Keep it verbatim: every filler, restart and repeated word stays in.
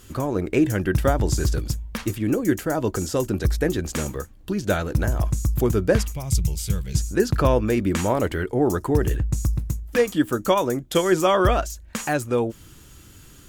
Calling eight hundred Travel Systems. If you know your travel consultant extension's number, please dial it now. For the best possible service, this call may be monitored or recorded. Thank you for calling Toys R Us. As though